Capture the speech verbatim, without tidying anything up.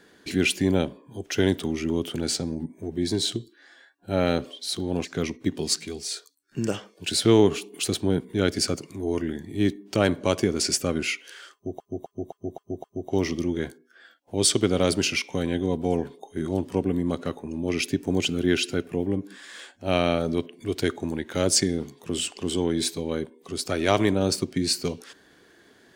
vještina općenito u životu, ne samo u, u biznisu, a, su ono što kažu people skills. Da. Znači sve ovo što smo ja i ti sad govorili, i ta empatija da se staviš u, u, u, u, u, u kožu druge osobe, da razmišljaš koja je njegova bol, koji on problem ima, kako mu možeš ti pomoći da riješi taj problem, a, do, do te komunikacije, kroz, kroz ovo isto, ovaj, kroz taj javni nastup isto.